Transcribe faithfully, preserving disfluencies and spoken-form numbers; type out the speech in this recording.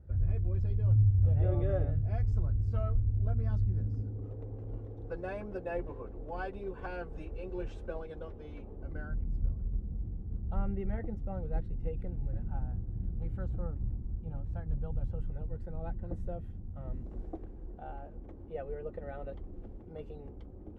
Hey boys, how you doing? Good. Doing good. Excellent. So let me ask you this: the name, the neighborhood. Why do you have the English spelling and not the American spelling? Um, the American spelling was actually taken when uh, we first were, you know, starting to build our social networks and all that kind of stuff. Um, uh, yeah, we were looking around at making